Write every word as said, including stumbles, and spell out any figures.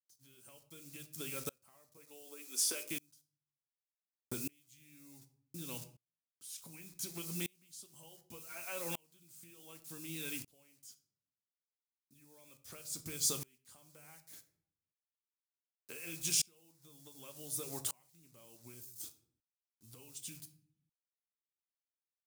to help them get, they got that power play goal late in the second that made you, you know, squint with maybe some hope, but I, I don't know. It didn't feel like for me at any point you were on the precipice of a comeback. And it just showed the, the levels that we're talking about with those two